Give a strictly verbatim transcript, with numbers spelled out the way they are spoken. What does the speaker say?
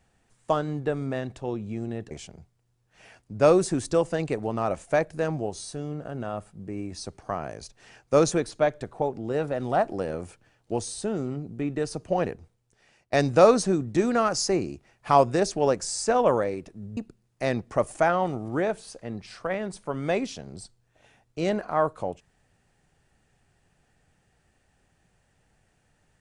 fundamental unit. Those who still think it will not affect them will soon enough be surprised. Those who expect to, quote, live and let live will soon be disappointed. And those who do not see how this will accelerate deep and profound rifts and transformations in our culture